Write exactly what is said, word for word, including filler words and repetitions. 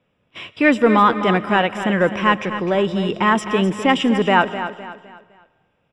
Here's Vermont Democratic Senator Patrick Leahy asking Sessions about